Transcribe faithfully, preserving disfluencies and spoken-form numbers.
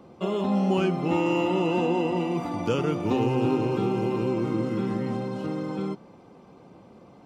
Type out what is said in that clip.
Мой Бог дорогой.